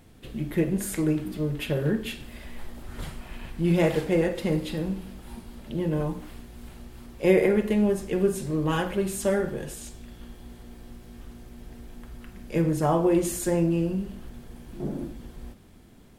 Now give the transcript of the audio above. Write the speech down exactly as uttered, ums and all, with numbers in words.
You couldn't sleep through church. You had to pay attention, you know. Everything was, it was lively service. It was always singing.